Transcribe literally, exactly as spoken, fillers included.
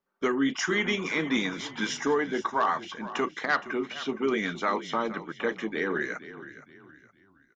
The retreating Indians destroyed the crops and took captive civilians outside the protected area.